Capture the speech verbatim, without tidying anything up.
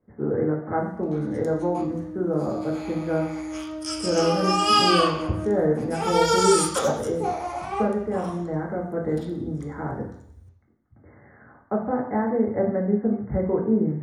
eller strandstolen, eller hvor vi sidder og tænker, det er jo helt ferie, jeg har overhovedet ikke godt af. Så er det der, vi mærker, hvordan vi egentlig har det. Og så er det, at man ligesom kan gå ind